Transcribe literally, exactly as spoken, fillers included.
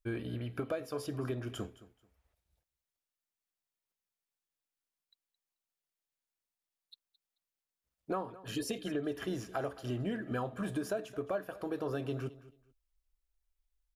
Euh, il, il peut pas être sensible au genjutsu. Non, je sais qu'il le maîtrise alors qu'il est nul, mais en plus de ça, tu peux pas le faire tomber dans un genjutsu.